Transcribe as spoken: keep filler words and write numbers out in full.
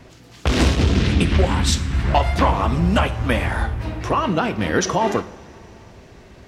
It was a prom nightmare. Prom nightmares call for